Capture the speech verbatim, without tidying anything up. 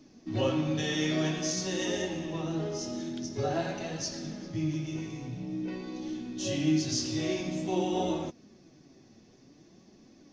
One day when sin was as black as could be, Jesus came forth.